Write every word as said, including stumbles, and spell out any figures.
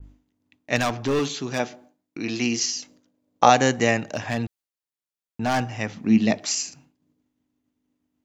And of those who have released other than a handful, none have relapsed.